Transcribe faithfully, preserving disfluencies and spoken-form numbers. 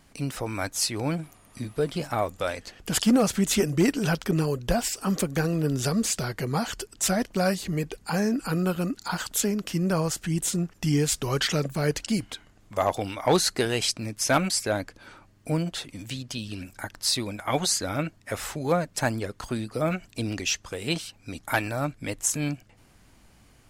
Information über die Arbeit. Das Kinohospiz hier in Bethel hat genau das am vergangenen Samstag gemacht, zeitgleich mit allen anderen achtzehn Kinderhospizen, die es deutschlandweit gibt. Warum ausgerechnet Samstag und wie die Aktion aussah, erfuhr Tanja Krüger im Gespräch mit Anna Metzen.